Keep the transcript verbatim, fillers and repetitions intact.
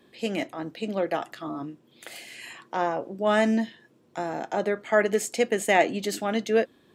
ping it on pingler dot com. Uh, one uh, other part of this tip is that you just want to do it